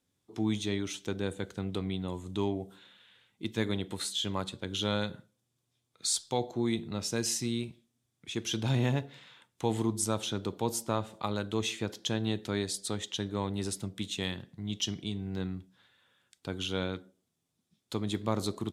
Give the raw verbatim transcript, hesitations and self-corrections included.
pójdzie już wtedy efektem domino w dół i tego nie powstrzymacie. Także spokój na sesji się przydaje, powrót zawsze do podstaw, ale doświadczenie to jest coś, czego nie zastąpicie niczym innym. Także to będzie bardzo krótko.